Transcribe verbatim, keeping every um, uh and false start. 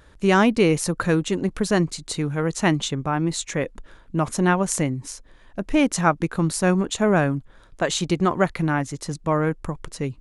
The idea so cogently presented to her attention by Miss Tripp not an hour since appeared to have become so much her own that she did not recognise it as borrowed property.